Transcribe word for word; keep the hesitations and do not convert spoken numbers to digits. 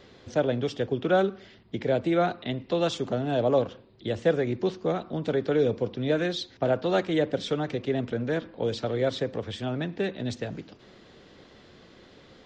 la industria cultural y creativa en toda su cadena de valor y hacer de Guipúzcoa un territorio de oportunidades para toda aquella persona que quiera emprender o desarrollarse profesionalmente en este ámbito.